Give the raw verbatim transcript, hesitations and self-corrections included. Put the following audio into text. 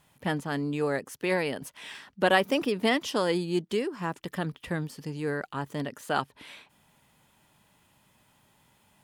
Depends on your experience. But I think eventually you do have to come to terms with your authentic self.